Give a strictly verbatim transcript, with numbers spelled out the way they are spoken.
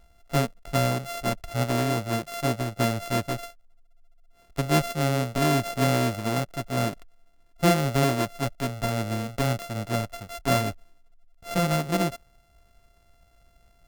but uh, but heavily over, over Ben's surface. Additionally, Billy Slayer's electric light, hidden there reflected by the dancing drops of spray, showed out little